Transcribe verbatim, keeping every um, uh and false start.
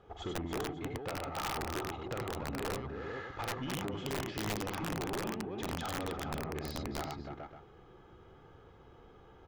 소리에 따라 나오고 있다고 하는데 바로 이 목소리 주인의 한 분은 지금 전화로 전화를 했습니다.